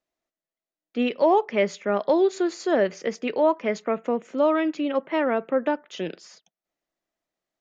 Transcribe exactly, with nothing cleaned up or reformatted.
The orchestra also serves as the orchestra for Florentine Opera productions.